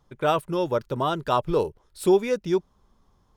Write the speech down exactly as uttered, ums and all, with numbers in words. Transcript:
એરક્રાફ્ટનો વર્તમાન કાફલો સોવિયેત યુગ